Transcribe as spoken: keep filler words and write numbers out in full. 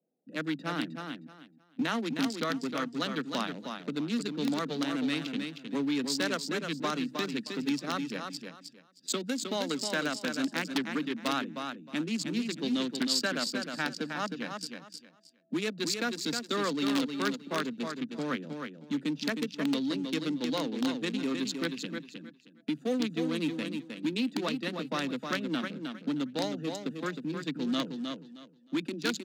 every time. Now we can start with our Blender file for the musical marble animation, where we have set up rigid body physics for these objects. So this ball is set up as an active rigid body, and these musical notes are set up as passive objects. We have discussed this thoroughly in the first part of this tutorial. You can check it from the link given below in the video description. Before we do anything, we need to identify the frame number when the ball hits the first musical note. We can just